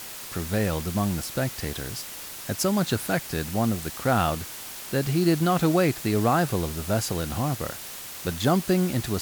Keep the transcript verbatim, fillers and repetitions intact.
prevailed among the spectators had so much affected one of the crowd that he did not await the arrival of the vessel in harbor, but jumping into a